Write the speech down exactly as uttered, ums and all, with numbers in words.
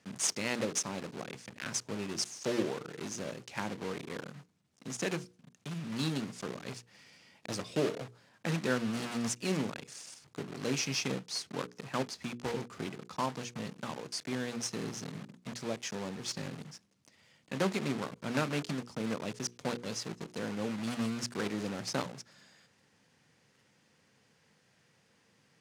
and stand outside of life and ask what it is for is a category error. Instead of a meaning for life as a whole, I think there are meanings in life. Good relationships, work that helps people, creative accomplishment, novel experiences, and intellectual understandings. Now, don't get me wrong. I'm not making the claim that life is pointless or that there are no meanings greater than ourselves.